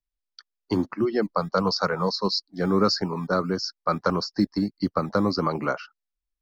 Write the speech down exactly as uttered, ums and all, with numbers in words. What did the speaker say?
Incluyen pantanos arenosos, llanuras inundables, pantanos titi y pantanos de manglar.